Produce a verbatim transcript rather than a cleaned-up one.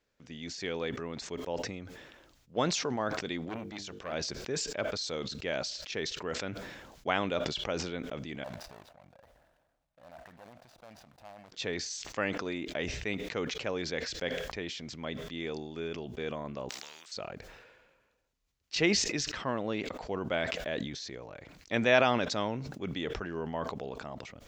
the U C L A Bruins football team, once remarked that he wouldn't be surprised if this episode's guest, Chase Griffin, wound up as president of the United States one day. And after getting to spend some time with Chase, frankly, I think Coach Kelly's expectations might be a little bit on the low side. Chase is currently a quarterback at U C L A, and that on its own would be a pretty remarkable accomplishment.